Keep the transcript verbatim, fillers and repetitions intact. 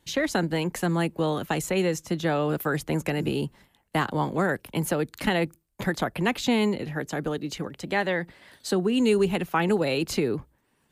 share something because I'm like, well, if I say this to Joe, the first thing's going to be that won't work. And so it kind of hurts our connection. It hurts our ability to work together. So we knew we had to find a way to